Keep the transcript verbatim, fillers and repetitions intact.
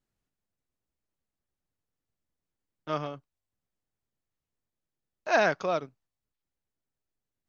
Aham. É, claro.